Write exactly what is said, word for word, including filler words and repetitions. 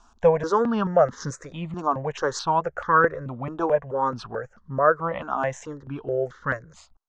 Though it is only a month since the evening on which I saw the card in the window at Wandsworth, Margaret and I seem to be old friends.